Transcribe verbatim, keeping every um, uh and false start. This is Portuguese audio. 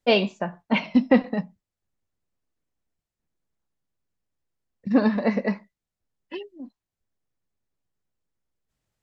Pensa.